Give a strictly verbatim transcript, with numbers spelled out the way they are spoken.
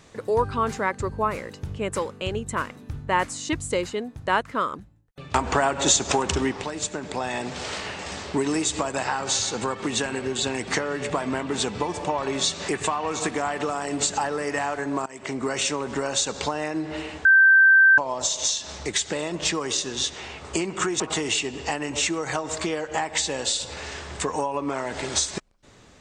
or contract required. Cancel anytime. That's ShipStation dot com. I'm proud to support the replacement plan released by the House of Representatives and encouraged by members of both parties. It follows the guidelines I laid out in my congressional address, a plan costs, expand choices, increase competition, and ensure health care access for all Americans.